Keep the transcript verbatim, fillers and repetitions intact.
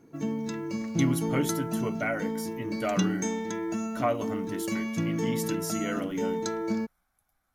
He was posted to a barracks in Daru, Kailahun district in eastern Sierra Leone.